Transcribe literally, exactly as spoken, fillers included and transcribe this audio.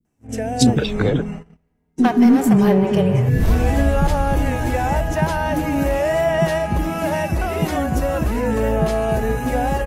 आप है ना संभालने के लिए।